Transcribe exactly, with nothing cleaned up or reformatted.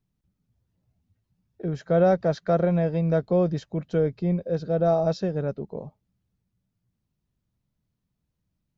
Euskara kaxkarren egindako diskurtsoekin ez gara ase geratuko.